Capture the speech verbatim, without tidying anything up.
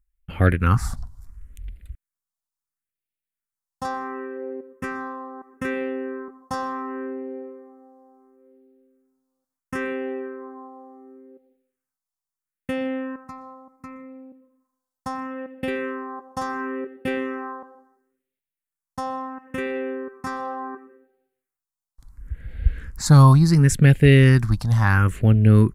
hard enough. So using this method, we can have one note